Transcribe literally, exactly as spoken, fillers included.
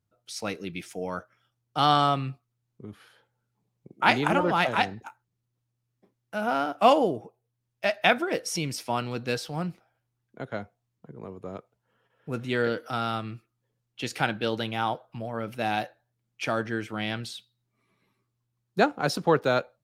slightly before. Um, Oof. I, I don't know. I, I, uh, oh, Everett seems fun with this one. Okay. I can live with that. With your, um, just kind of building out more of that Chargers Rams. Yeah, I support that.